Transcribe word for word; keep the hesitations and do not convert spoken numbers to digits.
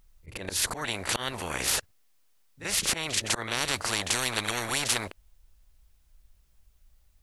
and escorting convoys. This changed dramatically during the Norwegian